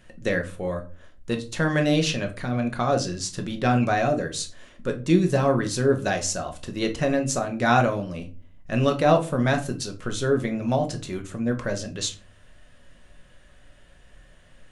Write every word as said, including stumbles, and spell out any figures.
therefore, the determination of common causes to be done by others, but do thou reserve thyself to the attendance on God only, and look out for methods of preserving the multitude from their present destruction.